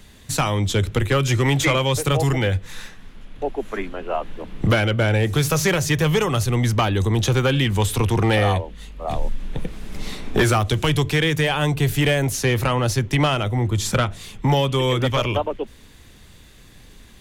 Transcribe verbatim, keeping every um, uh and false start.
Soundcheck, perché oggi comincia sì, la vostra poco, tournée. Poco prima, esatto. Bene, bene. Questa sera siete a Verona, se non mi sbaglio, cominciate da lì il vostro tournée. Bravo, bravo. Esatto, e poi toccherete anche Firenze fra una settimana, comunque ci sarà modo di parlare. Sabato